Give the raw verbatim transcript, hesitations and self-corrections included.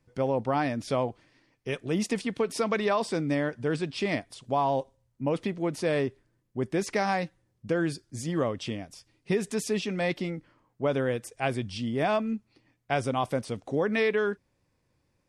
Bill O'Brien. So at least if you put somebody else in there, there's a chance. While most people would say with this guy, there's zero chance. His decision making, whether it's as a G M, as an offensive coordinator,